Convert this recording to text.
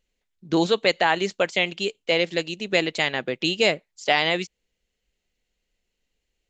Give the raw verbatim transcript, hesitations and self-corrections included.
दो सौ पैंतालीस परसेंट की टैरिफ लगी थी पहले चाइना पे, ठीक है, चाइना भी